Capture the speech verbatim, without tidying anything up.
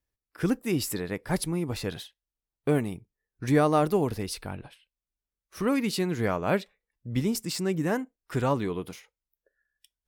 kılık değiştirerek kaçmayı başarır. Örneğin rüyalarda ortaya çıkarlar. Freud için rüyalar bilinç dışına giden kral yoludur.